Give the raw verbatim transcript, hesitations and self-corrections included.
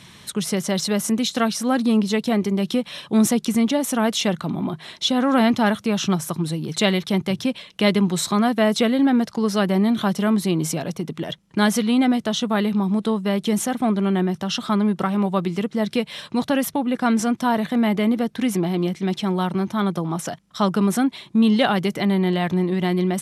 Ekskursiya çərçivəsində iştirakçılar Yengicə kəndindəki on səkkizinci əsrə aid şəhər hamamı, Şəhərur rayon Tarix-Diyarşünaslıq muzeyi, Cəlil kənddəki qədim buzxana və Cəlil Məmmədquluzadənin xatirə muzeyini ziyarət ediblər. Nazirliyin əməkdaşı Valeh Mahmudov və Gənclər Fondunun əməkdaşı xanım İbrahimova bildiriblər ki, Muxtar Respublikamızın tarixi, mədəni və turizm əhəmiyyətli məkanlarının tanıdılması, xalqımızın milli adət ənənələrinin öyrənilməsi